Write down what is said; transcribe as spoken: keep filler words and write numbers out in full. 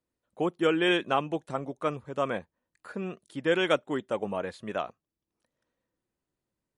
곧 열릴 남북 당국 간 회담에 큰 기대를 갖고 있다고 말했습니다.